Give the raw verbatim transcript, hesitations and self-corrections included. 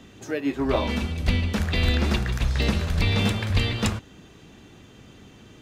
It's ready to roll.